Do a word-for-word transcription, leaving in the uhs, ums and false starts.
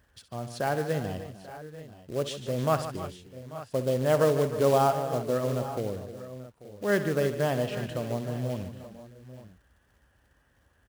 on Saturday night, which they must be, for they never would go out of their own accord. Where do they vanish until Monday morning?